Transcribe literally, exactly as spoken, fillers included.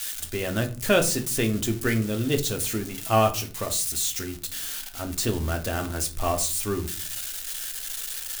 be an accursed thing to bring the litter through the arch across the street until Madame has passed through.